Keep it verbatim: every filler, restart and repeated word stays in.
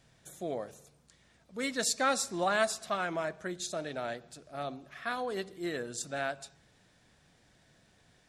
Fourth, we discussed last time I preached Sunday night um, how it is that